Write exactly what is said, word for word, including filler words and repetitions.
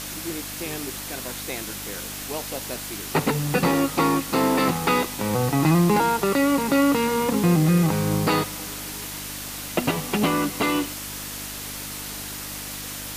Unit ten, which is kind of our standard pair. Well sussed that cedar.